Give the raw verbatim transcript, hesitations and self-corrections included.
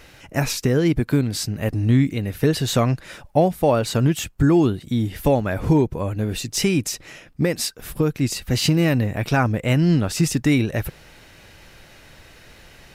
er stadig i begyndelsen af den nye N F L-sæson og får altså nyt blod i form af håb og nervøsitet, mens Frygteligt Fascinerende er klar med anden og sidste del af